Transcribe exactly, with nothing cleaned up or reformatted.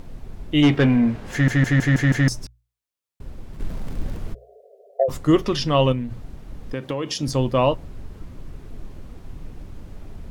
eben für, für, für, für, für, für auf Gürtelschnallen der deutschen Soldaten